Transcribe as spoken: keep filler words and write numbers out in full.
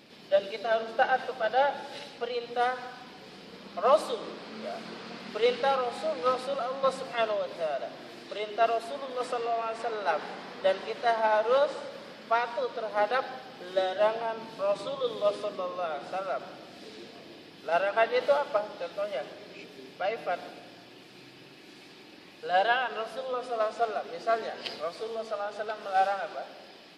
Dan kita harus taat kepada perintah Rasul, ya. Perintah Rasul, Rasul Allah Subhanahu wa taala, perintah Rasulullah sallallahu alaihi wasallam, dan kita harus patuh terhadap larangan Rasulullah sallallahu alaihi wasallam. Larangannya itu apa? Contohnya, Pak Ifan. Larangan Rasulullah sallallahu alaihi wasallam, misalnya Rasulullah sallallahu alaihi wasallam melarang apa?